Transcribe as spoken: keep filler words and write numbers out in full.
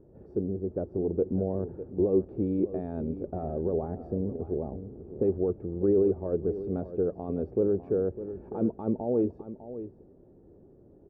some music that's a little bit more low-key and uh, relaxing as well. They've worked really hard this semester on this literature. I'm, I'm always, I'm always